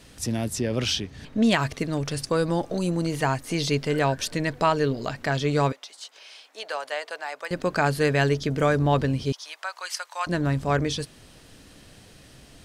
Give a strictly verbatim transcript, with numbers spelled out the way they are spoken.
Vakcinacija vrši. Mi aktivno učestvujemo u imunizaciji žitelja opštine Palilula, kaže Jovičić. I dodaje, to najbolje pokazuje veliki broj mobilnih ekipa koji svakodnevno informiše